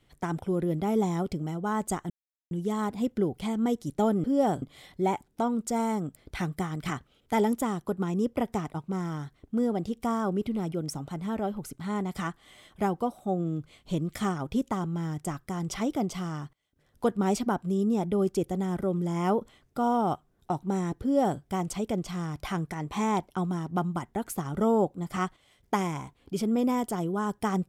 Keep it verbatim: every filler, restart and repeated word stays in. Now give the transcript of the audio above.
ตามครัวเรือนได้แล้วถึงแม้ว่าจะอนุญาตให้ปลูกแค่ไม่กี่ต้นเพื่อและต้องแจ้งทางการค่ะแต่หลังจากกฎหมายนี้ประกาศออกมาเมื่อวันที่เก้ามิถุนายนสองพันห้าร้อยหกสิบห้านะคะเราก็คงเห็นข่าวที่ตามมาจากการใช้กัญชากฎหมายฉบับนี้เนี่ยโดยเจตนารมณ์แล้วก็ออกมาเพื่อการใช้กัญชาทางการแพทย์เอามาบำบัดรักษาโรคนะคะแต่ดิฉันไม่แน่ใจว่าการ